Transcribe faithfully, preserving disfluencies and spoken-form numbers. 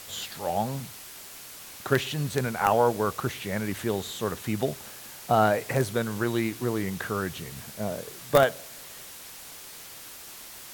strong Christians in an hour where Christianity feels sort of feeble uh, has been really, really encouraging. Uh, but